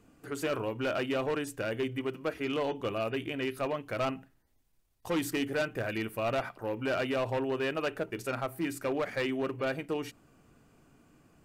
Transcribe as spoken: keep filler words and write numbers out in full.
xuseen rooble ayaa hor istaagay dibadbaxii loo ogolaaday inay qaban karaan qoyska Ikraan Tahliil Faarax. Rooble ayaa howlwadeennada ka tirsan xafiiska waxay warbaahinta